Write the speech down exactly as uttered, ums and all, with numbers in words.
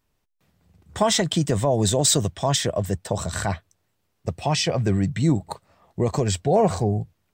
Parshat Ki Tavo is also the Parsha of the Tochacha, the Parsha of the rebuke, where HaKadosh Baruch Hu